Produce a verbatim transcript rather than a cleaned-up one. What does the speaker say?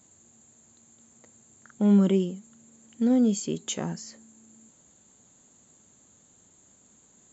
Умри, но не сейчас.